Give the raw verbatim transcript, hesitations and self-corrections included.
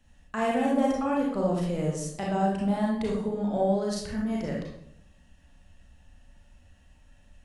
I read that article of his about men to whom all is permitted.